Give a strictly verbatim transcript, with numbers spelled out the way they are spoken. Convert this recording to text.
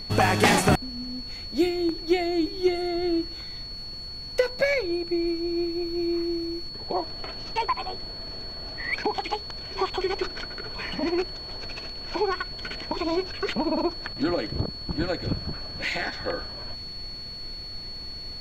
back gangsta. Yay, yay, yay. The baby. You're like, you're like a half her.